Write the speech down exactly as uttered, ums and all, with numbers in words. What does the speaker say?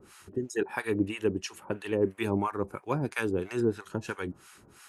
تنزل حاجة جديدة بتشوف حد لعب بيها مرّة ف وهكذا، نزلت الخشبة